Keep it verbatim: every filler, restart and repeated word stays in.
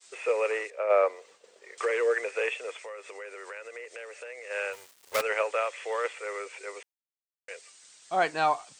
facility. Um, great organization as far as the way that we ran the meet and everything, and weather held out for us. It was it was. All right, now